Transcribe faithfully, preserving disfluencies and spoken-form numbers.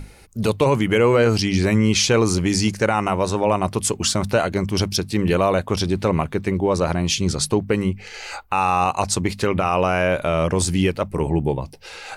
do toho výběrového řízení šel s vizí, která navazovala na to, co už jsem v té agentuře předtím dělal jako ředitel marketingu a zahraničních zastoupení a, a co bych chtěl dále rozvíjet a prohlubovat.